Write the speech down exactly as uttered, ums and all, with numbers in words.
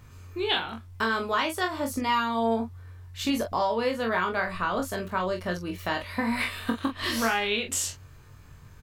Yeah. Um, Liza has now... She's always around our house, and probably because we fed her. Right.